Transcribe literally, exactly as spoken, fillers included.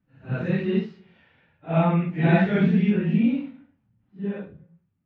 Tatsächlich. Ähm, vielleicht könnte die Regie hier